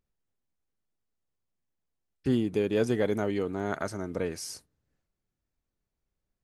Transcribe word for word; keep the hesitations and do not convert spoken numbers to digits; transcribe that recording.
Sí, deberías llegar en avión a, a San Andrés.